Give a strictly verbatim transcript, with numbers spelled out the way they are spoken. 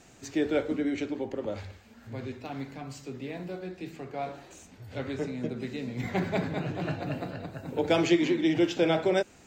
Vždycky je to, jako kdyby už četl poprvé. By the time he comes to the end of it, he forgot everything in the beginning. Okamžik, když dočte nakonec,